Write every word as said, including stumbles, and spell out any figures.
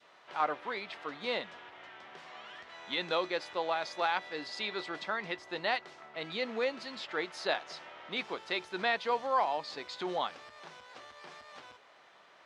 Out of reach for Yin. Yin, though, gets the last laugh as Siva's return hits the net, and Yin wins in straight sets. Neequa takes the match overall six to one.